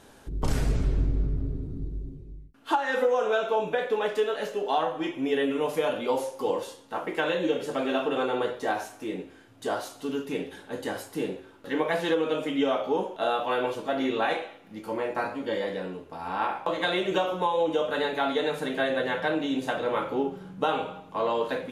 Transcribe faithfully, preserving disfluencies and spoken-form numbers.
Hi everyone, welcome back to my channel S two R with me Randy Noviardi, of course. Tapi kalian juga bisa panggil aku dengan nama Justin, Just to the Tin, uh, Justin. Terima kasih sudah menonton video aku. uh, Kalau emang suka di like, di komentar juga ya, jangan lupa. Oke, kali ini juga aku mau jawab pertanyaan kalian yang sering kalian tanyakan di Instagram aku. Bang, kalau tag